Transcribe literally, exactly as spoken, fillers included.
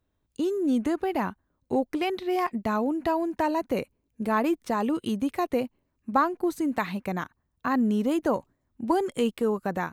ᱤᱧ ᱧᱤᱫᱟᱹ ᱵᱮᱲᱟ ᱳᱠᱞᱮᱹᱰ ᱨᱮᱭᱟᱜ ᱰᱟᱣᱩᱱᱼᱴᱟᱣᱩᱱ ᱛᱟᱞᱟᱛᱮ ᱜᱟᱹᱰᱤ ᱪᱟᱹᱞᱩ ᱤᱫᱤ ᱠᱟᱛᱮ ᱵᱟᱝ ᱠᱩᱥᱤᱧ ᱛᱟᱦᱮᱸ ᱠᱟᱱᱟ ᱟᱨ ᱱᱤᱨᱟᱹᱭ ᱫᱚ ᱵᱟᱹᱧ ᱟᱹᱭᱠᱟᱹᱣ ᱟᱠᱟᱫᱟ ᱾